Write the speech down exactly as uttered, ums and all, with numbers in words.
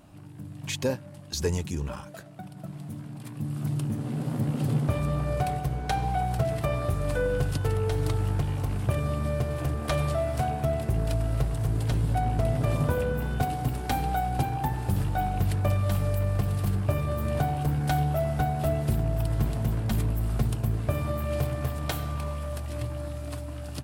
Čte Zdeněk Junák.